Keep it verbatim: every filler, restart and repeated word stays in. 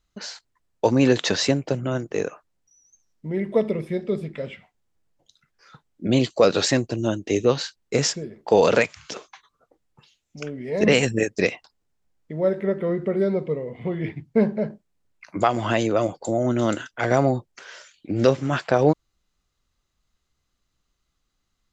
¿O mil ochocientos noventa y dos? mil cuatrocientos y cacho. mil cuatrocientos noventa y dos es sí. Correcto. Muy bien. tres de tres. Igual creo que voy perdiendo, pero muy bien. Vamos ahí, vamos, como uno, una. Hagamos dos más cada uno.